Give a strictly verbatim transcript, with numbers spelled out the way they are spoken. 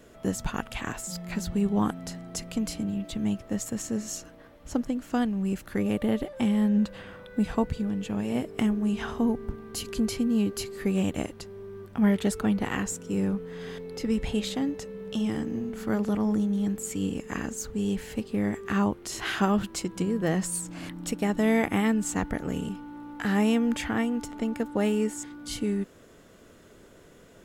this podcast because we want to continue to make this. This is something fun we've created, and we hope you enjoy it, and we hope to continue to create it. We're just going to ask you to be patient and for a little leniency as we figure out how to do this together and separately. I am trying to think of ways to